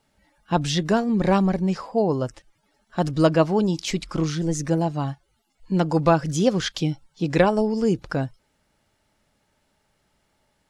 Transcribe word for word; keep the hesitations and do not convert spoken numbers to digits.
Обжигал мраморный холод. От благовоний чуть кружилась голова. На губах девушки играла улыбка.